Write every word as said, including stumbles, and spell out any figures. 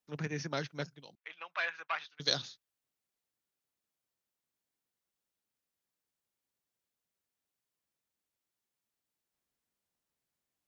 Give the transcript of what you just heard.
Não pertence mais do que o Mecha Gnomo. Ele não parece ser parte do universo.